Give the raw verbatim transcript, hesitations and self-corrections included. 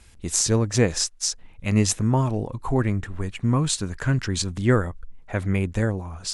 It still exists and is the model according to which most of the countries of Europe have made their laws.